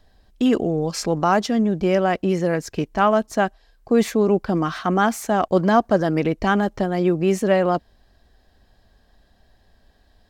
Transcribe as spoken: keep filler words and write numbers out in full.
i u oslobađanju dijela izraelskih talaca koji su u rukama Hamasa od napada militanata na jug Izraela.